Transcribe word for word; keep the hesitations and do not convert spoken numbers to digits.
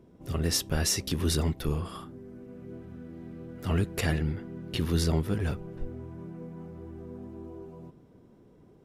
dans l'espace qui vous entoure, dans le calme qui vous enveloppe.